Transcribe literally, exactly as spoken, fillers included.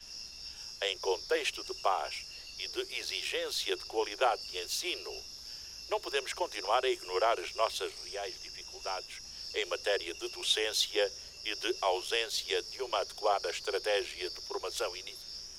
Em contexto de paz e de exigência de qualidade de ensino, não podemos continuar a ignorar as nossas reais dificuldades em matéria de docência e de ausência de uma adequada estratégia de formação inicial.